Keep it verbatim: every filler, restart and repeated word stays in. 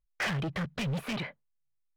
刈り取ってみせる。